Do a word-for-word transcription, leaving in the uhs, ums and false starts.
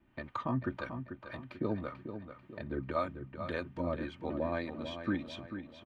and conquered them and killed them, and their dead bodies will lie in the streets.